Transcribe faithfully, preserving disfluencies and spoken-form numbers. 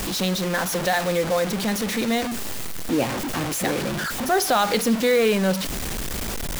change in massive diet when you're going through cancer treatment? Yeah, absolutely. Yeah. First off, it's infuriating those